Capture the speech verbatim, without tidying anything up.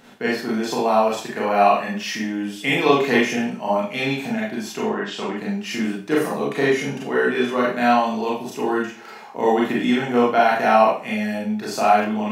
Basically, this will allow us to go out and choose any location on any connected storage. So we can choose a different location to where it is right now on the local storage, or we could even go back out and decide we want